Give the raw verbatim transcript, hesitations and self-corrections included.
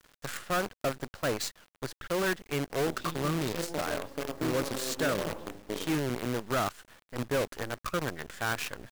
The front of the place was pillared in old colonial style and was of stone, hewn in the rough and built in a permanent fashion.